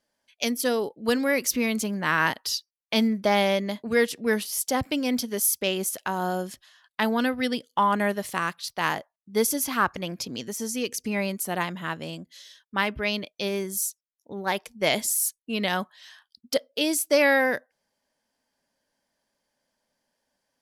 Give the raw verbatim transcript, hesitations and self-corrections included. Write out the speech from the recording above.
And so when we're experiencing that, and then we're we're stepping into the space of, I want to really honor the fact that this is happening to me. This is the experience that I'm having. My brain is like this, you know. D- is there